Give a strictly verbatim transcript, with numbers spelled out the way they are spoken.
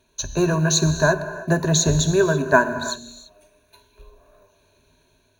Era una ciutat de tres-cents mil habitants.